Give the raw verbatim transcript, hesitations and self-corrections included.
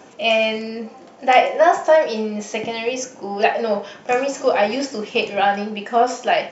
and like last time in secondary school like no primary school I used to hate running because like